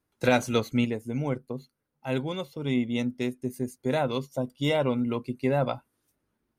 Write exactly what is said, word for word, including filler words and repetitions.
Tras los miles de muertos, algunos sobrevivientes desesperados saquearon lo que quedaba.